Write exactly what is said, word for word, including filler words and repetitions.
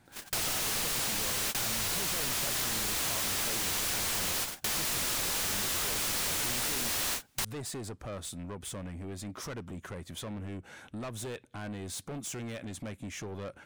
This is a person, Rob Sonning, who is incredibly creative, someone who loves it and is sponsoring it and is making sure that